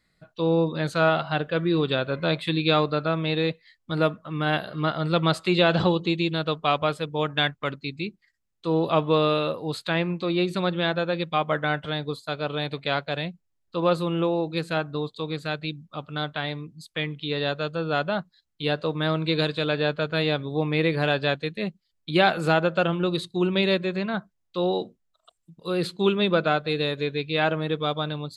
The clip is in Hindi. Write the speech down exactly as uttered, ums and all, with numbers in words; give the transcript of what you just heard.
तो ऐसा हर कभी हो जाता था। एक्चुअली क्या होता था मेरे, मतलब मैं म, मतलब मस्ती ज्यादा होती थी ना, तो पापा से बहुत डांट पड़ती थी। तो अब अ, उस टाइम तो यही समझ में आता था कि पापा डांट रहे हैं, गुस्सा कर रहे हैं, तो क्या करें। तो बस उन लोगों के साथ, दोस्तों के साथ ही अपना टाइम स्पेंड किया जाता था ज्यादा। या तो मैं उनके घर चला जाता था या वो मेरे घर आ जाते थे। या ज्यादातर हम लोग स्कूल में ही रहते थे ना, तो स्कूल में ही बताते रहते थे कि यार मेरे पापा ने मुझसे